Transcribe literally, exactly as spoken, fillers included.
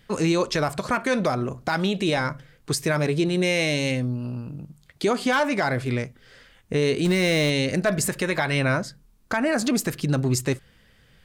Και ταυτόχρονα ποιο είναι το άλλο. Τα μύτια που στην Αμερική είναι και όχι άδικα ρε φίλε. Είναι, δεν τα πιστεύκεται κανένας. Κανένας δεν πιστεύει να που πιστεύει.